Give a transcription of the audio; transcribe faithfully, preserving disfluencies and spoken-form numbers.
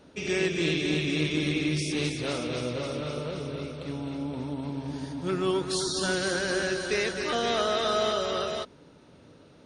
गली से जाए क्यों रुखसत